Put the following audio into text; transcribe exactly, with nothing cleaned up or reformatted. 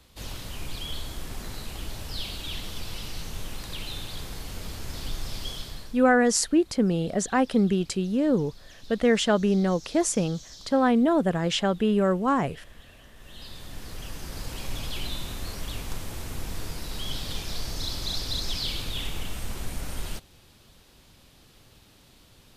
You are as sweet to me as I can be to you, but there shall be no kissing till I know that I shall be your wife.